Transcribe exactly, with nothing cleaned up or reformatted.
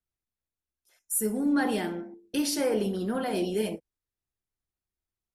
Según Marianne, ella eliminó la evidencia.